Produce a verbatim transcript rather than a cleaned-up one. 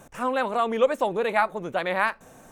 ทางโรงแรมของเรามีรถไปส่งด้วยนะครับคุณสนใจไหมฮะ